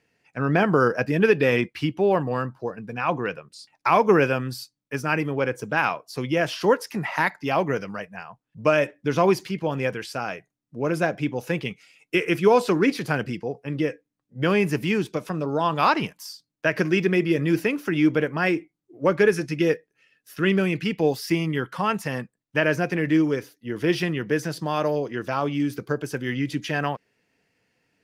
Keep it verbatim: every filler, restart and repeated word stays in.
And remember, at the end of the day, people are more important than algorithms. Algorithms is not even what it's about. So yes, shorts can hack the algorithm right now, but there's always people on the other side. What is that people thinking? If you also reach a ton of people and get millions of views, but from the wrong audience, that could lead to maybe a new thing for you, but it might, what good is it to get three million people seeing your content that has nothing to do with your vision, your business model, your values, the purpose of your YouTube channel?